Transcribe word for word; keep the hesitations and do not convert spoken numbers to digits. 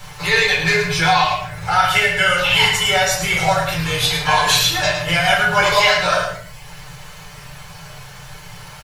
Getting a new job. I can't do it. P T S D, heart condition. Oh, shit. Yeah, everybody can't do it.